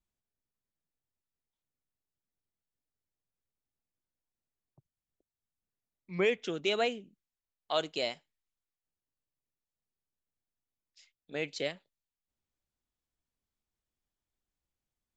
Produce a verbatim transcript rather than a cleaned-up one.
मिर्च होती है भाई। और क्या है? मिर्च है।